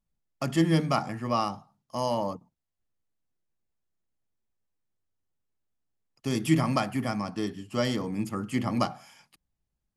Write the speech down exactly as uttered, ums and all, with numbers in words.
啊，真人版是吧？哦，对，剧场版，剧场版，对，专业有名词儿，剧场版。